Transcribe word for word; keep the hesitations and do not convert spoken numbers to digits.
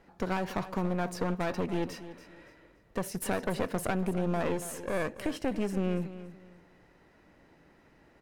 Dreifachkombination weitergeht, dass die Zeit euch etwas angenehmer ist. Äh, kriegt ihr diesen